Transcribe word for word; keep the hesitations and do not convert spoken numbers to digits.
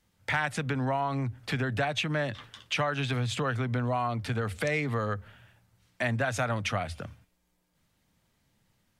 Pats have been wrong to their detriment. Chargers have historically been wrong to their favor. And that's, I don't trust them.